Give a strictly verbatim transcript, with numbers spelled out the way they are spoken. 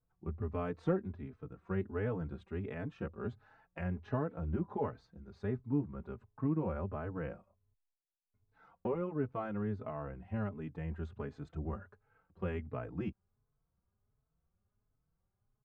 would provide certainty for the freight rail industry and shippers and chart a new course in the safe movement of crude oil by rail. Oil refineries are inherently dangerous places to work, plagued by leaks.